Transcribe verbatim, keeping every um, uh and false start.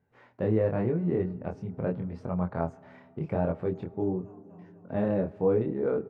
Daí era eu e ele, assim, pra administrar uma casa. E, cara, foi tipo. É, foi. Eu